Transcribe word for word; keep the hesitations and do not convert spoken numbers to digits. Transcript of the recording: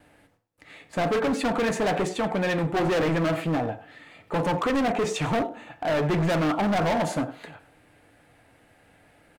C'est un peu comme si on connaissait la question qu'on allait nous poser à l'examen final. Quand on connaît la question euh, d'examen en avance,